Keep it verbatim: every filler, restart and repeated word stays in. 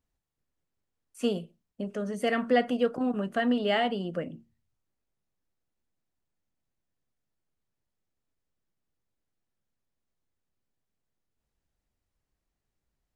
Sí, entonces era un platillo como muy familiar y bueno,